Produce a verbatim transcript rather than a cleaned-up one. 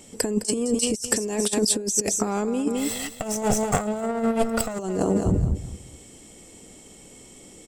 continued his connections with the army as an honorary colonel.